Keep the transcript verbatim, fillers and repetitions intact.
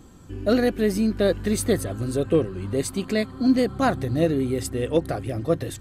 Îl reprezintă tristețea vânzătorului de sticle, unde partener este Octavian Cotescu.